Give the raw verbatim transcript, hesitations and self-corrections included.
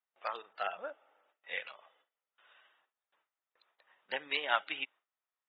පහසුතාව එනවා. දැන් මේ අපි